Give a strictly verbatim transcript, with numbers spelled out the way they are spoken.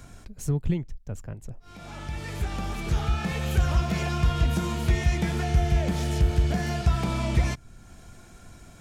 So klingt das Ganze.